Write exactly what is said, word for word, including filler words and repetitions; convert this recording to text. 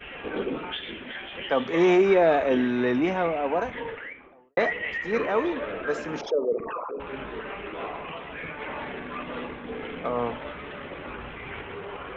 طب ايه هي اللي ليها ورق؟ لا كتير قوي بس مش شجرة. اه